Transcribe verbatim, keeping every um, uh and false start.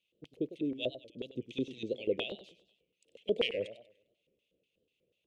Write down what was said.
quickly what, what the position is all about. Okay.